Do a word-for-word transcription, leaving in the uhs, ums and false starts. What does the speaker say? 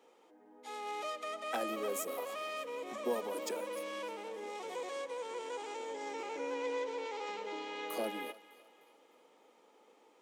علیرضا باباجانی کاری